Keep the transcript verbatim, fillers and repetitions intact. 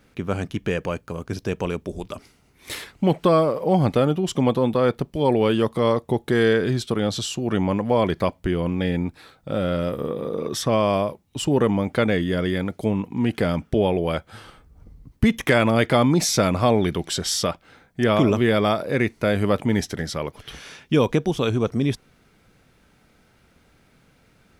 vähän kipeä paikka, vaikka sitä ei paljon puhuta. Mutta onhan tämä nyt uskomatonta, että puolue, joka kokee historiansa suurimman vaalitappion, niin äh, saa suuremman kädenjäljen kuin mikään puolue pitkään aikaan missään hallituksessa ja Kyllä. vielä erittäin hyvät ministerin salkut. Joo, Kepu sai hyvät ministerin.